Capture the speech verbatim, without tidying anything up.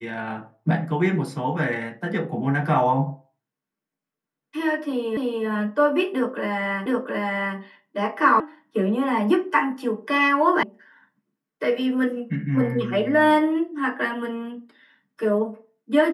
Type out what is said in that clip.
Thì, à, bạn có biết một số về tác dụng của môn đá cầu không? Theo thì thì, ờ, tôi biết được là được là đá cầu, kiểu như là, giúp tăng chiều cao á bạn. Tại vì mình Ừm, mình nhảy ừm. lên hoặc là mình, kiểu, với